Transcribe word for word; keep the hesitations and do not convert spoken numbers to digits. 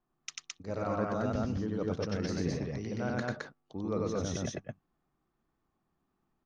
Gerra horretan milioika pertsona hil ziren, gehienak juduak izan ziren.